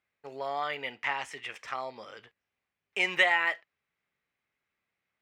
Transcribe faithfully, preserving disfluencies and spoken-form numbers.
line and passage of Talmud, in that